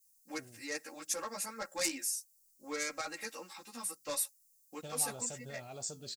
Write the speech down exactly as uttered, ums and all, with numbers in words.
وتشربها سمنه كويس، وبعد كده تقوم حاططها في الطاسه، كلام والطاسه على يكون سد فيها على سد